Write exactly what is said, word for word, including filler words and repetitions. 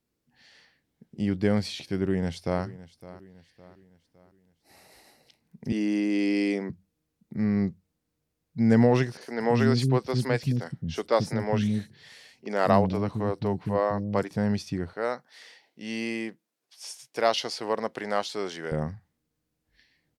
и отделно всичките други неща. И м- не можех, не можех да си платя сметките, защото аз не можех и на работа да ходя толкова, парите не ми стигаха и трябваше да се върна при нашата да живея.